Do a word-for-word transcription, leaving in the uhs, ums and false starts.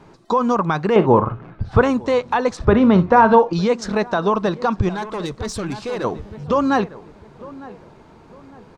Conor McGregor, frente al experimentado y ex retador del campeonato de peso ligero, Donald